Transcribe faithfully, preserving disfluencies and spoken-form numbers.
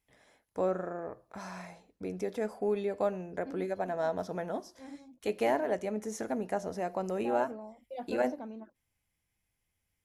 por ay, veintiocho de julio con República de Ujú, Panamá, más o menos, ujú. que queda relativamente cerca de mi casa. O sea, cuando iba, Claro, y las iba horas de en- camino.